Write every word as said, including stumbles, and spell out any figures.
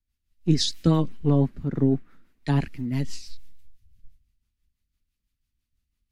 is the love through darkness.